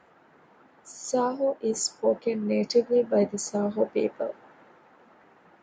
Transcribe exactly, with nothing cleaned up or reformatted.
Saho is spoken natively by the Saho people.